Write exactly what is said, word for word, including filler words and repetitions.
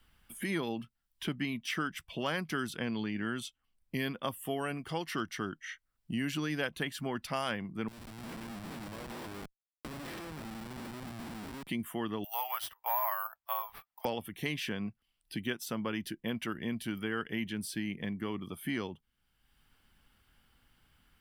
field to be church planters and leaders in a foreign culture church. Usually that takes more time than looking for the lowest bar of qualification to get somebody to enter into their agency and go to the field.